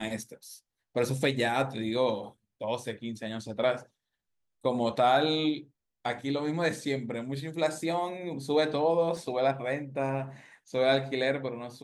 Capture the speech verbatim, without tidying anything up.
maestras. Pero eso fue ya, te digo, doce quince años atrás. Como tal, aquí lo mismo de siempre, mucha inflación, sube todo, sube la renta, sube el alquiler, pero no